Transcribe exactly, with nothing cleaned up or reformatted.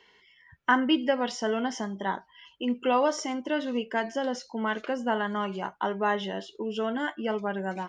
Àmbit de Barcelona Central: inclou a centres ubicats a les comarques de l'Anoia, el Bages, Osona i el Berguedà.